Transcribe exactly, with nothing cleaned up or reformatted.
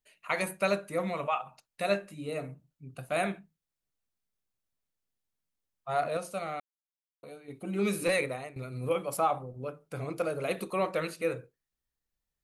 حجز ثلاث ايام ورا بعض، ثلاث ايام، انت فاهم؟ آه، يا اسطى انا كل يوم ازاي يا جدعان؟ الموضوع بيبقى صعب والله. انت هو انت لو لعيبه الكوره ما بتعملش كده.